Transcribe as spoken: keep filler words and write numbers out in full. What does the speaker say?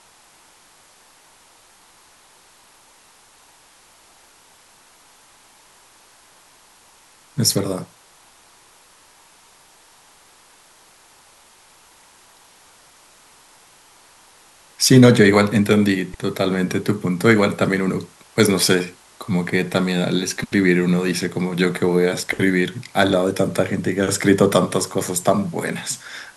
Es verdad. Sí, no, yo igual entendí totalmente tu punto. Igual también uno, pues no sé, como que también al escribir uno dice como yo que voy a escribir al lado de tanta gente que ha escrito tantas cosas tan buenas.